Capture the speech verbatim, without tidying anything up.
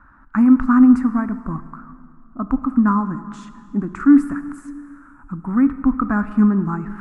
I am planning to write a book, a book of knowledge in the true sense, a great book about human life,